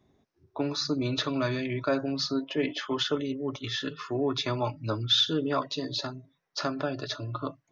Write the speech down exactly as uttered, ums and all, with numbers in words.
公司名称来源于该公司最初设立目的是服务前往能寺庙见山参拜的乘客。